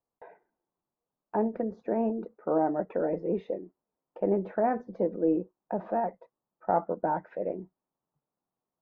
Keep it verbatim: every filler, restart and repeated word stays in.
Unconstrained parameterization can intransitively affect proper backfitting.